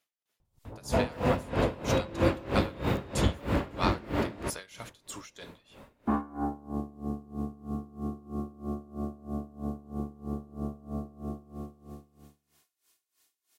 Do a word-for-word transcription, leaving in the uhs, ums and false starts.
Das wäre für den Bestandteil aller normativen Fragen der Gesellschaft zuständig.